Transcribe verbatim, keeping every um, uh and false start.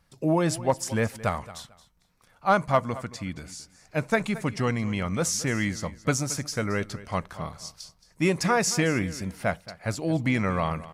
Always what's left out. I'm Pavlo Phitidis, and thank you for joining me on this series of Business Accelerator podcasts. The entire series, in fact, has all been around